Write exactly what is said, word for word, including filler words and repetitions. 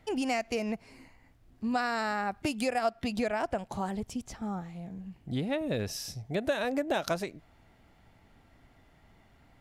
hindi natin ma-figure out, figure out ang quality time. Yes. Ganda, ang ganda kasi